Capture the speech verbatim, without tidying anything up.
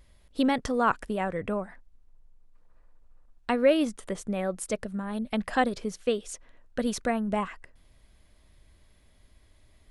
He meant to lock the outer door. I raised this nailed stick of mine and cut at his face, but he sprang back.